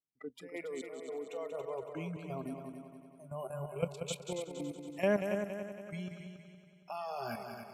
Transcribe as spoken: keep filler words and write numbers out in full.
potatoes, you know, we're talking about bean counting, you know, and let's just put the F B I.